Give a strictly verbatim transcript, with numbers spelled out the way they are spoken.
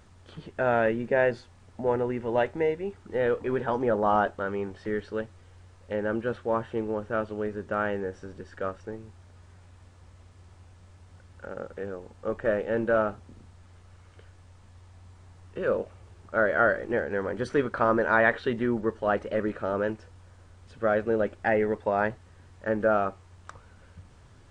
uh, you guys want to leave a like, maybe? It, it would help me a lot, I mean, seriously. And I'm just watching one thousand Ways to Die, and this is disgusting. Uh, ew. Okay, and, uh... Ew. Alright, alright, never, never mind. Just leave a comment. I actually do reply to every comment. Surprisingly, like, I reply. And, uh...